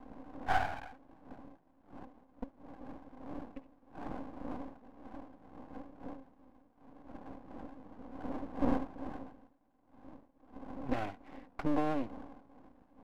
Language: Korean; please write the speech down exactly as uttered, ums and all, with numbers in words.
네, 근데